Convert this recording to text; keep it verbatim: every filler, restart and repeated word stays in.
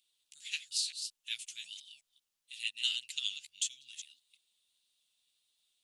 Perhaps, after all, it had not come too late.